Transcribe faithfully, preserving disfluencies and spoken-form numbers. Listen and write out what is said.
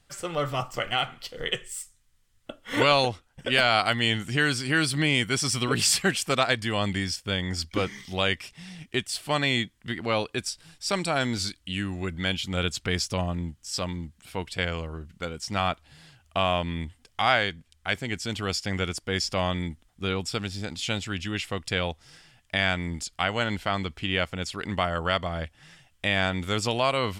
Similar thoughts right now. I'm curious. Well, yeah, I mean, here's here's me. This is the research that I do on these things, but like, it's funny. Well, it's sometimes you would mention that it's based on some folktale or that it's not. Um, I I think it's interesting that it's based on the old seventeenth century Jewish folktale, and I went and found the P D F, and it's written by a rabbi. And there's a lot of